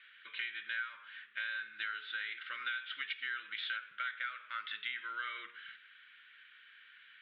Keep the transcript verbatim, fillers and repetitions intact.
located now, and there's a, from that switchgear, it'll be sent back out onto Deva Road.